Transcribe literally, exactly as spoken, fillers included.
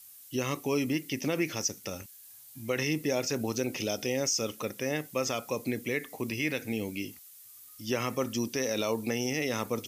यहाँ कोई भी कितना भी खा सकता है। बड़े ही प्यार से भोजन खिलाते हैं, सर्व करते हैं, बस आपको अपनी प्लेट खुद ही रखनी होगी। यहाँ पर जूते अलाउड नहीं है। यहाँ पर